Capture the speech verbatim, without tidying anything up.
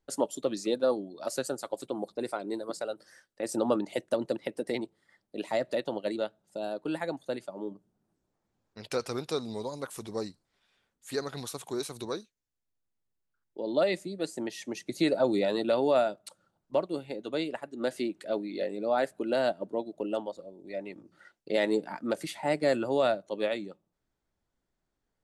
ناس مبسوطه بزياده، واساسا ثقافتهم مختلفه عننا مثلا. تحس ان هم من حته وانت من حته تاني. الحياه بتاعتهم غريبه، فكل حاجه مختلفه عموما. انت طب انت الموضوع عندك في دبي، في اماكن مصيف كويسه في دبي؟ والله في، بس مش مش كتير قوي يعني، اللي هو برضه هي دبي لحد ما فيك قوي يعني، اللي هو عارف كلها ابراج وكلها مص... يعني يعني ما فيش حاجه اللي هو طبيعيه.